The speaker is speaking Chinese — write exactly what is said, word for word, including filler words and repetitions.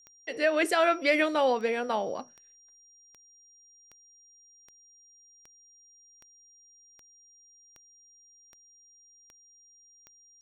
对，我想说别扔到我，别扔到我。